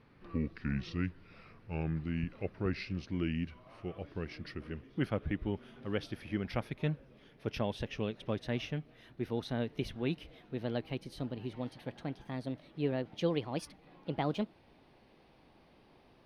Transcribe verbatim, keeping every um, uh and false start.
Paul Keasley. I'm the operations lead for Operation Trivium. We've had people arrested for human trafficking, for child sexual exploitation. We've also, this week, we've located somebody who's wanted for a twenty thousand euro jewellery heist in Belgium.